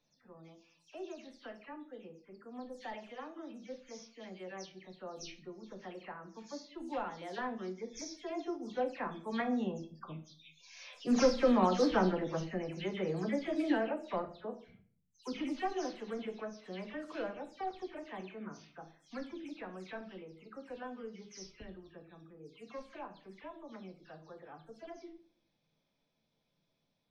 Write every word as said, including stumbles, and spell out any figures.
Egli aggiustò il campo elettrico in modo tale che l'angolo di deflessione dei raggi catodici dovuto a tale campo fosse uguale all'angolo di deflessione dovuto al campo magnetico. In questo modo, usando l'equazione che vedremo, determinò il rapporto. Utilizzando la seguente equazione, calcolò il rapporto tra carica e massa. Moltiplichiamo il campo elettrico per l'angolo di deflessione dovuto al campo elettrico, fratto il campo magnetico al quadrato per la distanza.